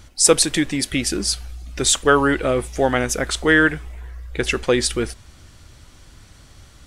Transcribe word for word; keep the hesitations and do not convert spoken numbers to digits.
Substitute these pieces. The square root of four minus x squared gets replaced with